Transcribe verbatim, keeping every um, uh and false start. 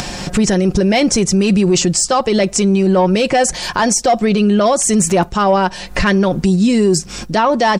and implement it. Maybe we should stop electing new lawmakers and stop reading laws since their power cannot be used. Dauda